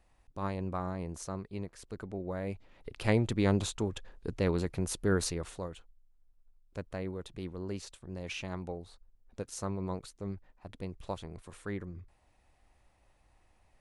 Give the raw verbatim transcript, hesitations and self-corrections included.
By and by, in some inexplicable way, it came to be understood that there was a conspiracy afloat, that they were to be released from their shambles, that some amongst them had been plotting for freedom.